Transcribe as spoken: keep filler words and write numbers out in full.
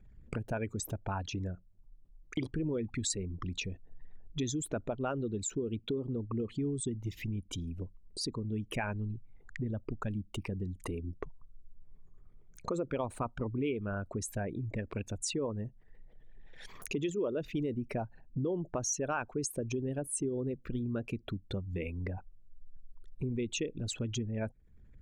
interpretare questa pagina. Il primo è il più semplice. Gesù sta parlando del suo ritorno glorioso e definitivo, secondo i canoni dell'apocalittica del tempo. Cosa però fa problema a questa interpretazione? Che Gesù alla fine dica: non passerà questa generazione prima che tutto avvenga. Invece la sua generazione